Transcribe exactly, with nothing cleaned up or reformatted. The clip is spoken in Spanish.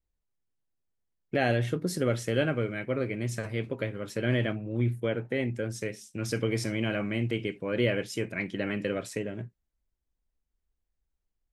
Claro, yo puse el Barcelona porque me acuerdo que en esas épocas el Barcelona era muy fuerte, entonces no sé por qué se me vino a la mente que podría haber sido tranquilamente el Barcelona.